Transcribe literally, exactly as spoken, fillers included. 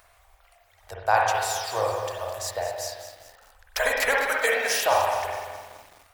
The Badger strode up the steps. "Take him inside."